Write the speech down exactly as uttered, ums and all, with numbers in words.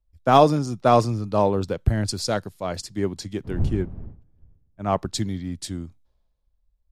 thousands and thousands of dollars that parents have sacrificed to be able to get their kid an opportunity to